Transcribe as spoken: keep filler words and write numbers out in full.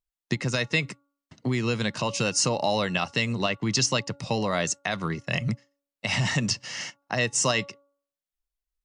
because I think we live in a culture that's so all or nothing. Like we just like to polarize everything. And it's like,